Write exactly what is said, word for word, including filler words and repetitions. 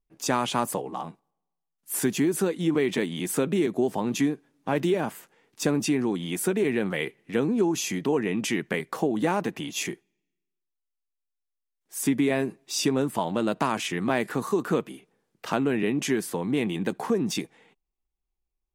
加沙走廊。此决策意味着以色列国防军 I D F 将进入以色列认为仍有许多人质被扣押的地区。C B N 新闻访问了大使麦克赫克比，谈论人质所面临的困境，